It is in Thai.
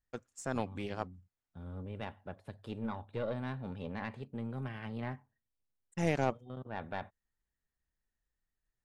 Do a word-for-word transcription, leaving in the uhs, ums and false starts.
ก็สอ๋อนุกดีครับเออมีแบบแบบสกินออกเยอะเลยนะผมเห็นนะอาทิตย์หนึ่งก็มาอย่างนี้นะใช่เออครับแบบแบบ